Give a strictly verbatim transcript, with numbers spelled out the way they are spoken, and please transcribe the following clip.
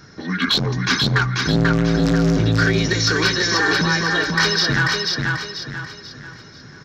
Decrease, they surrender,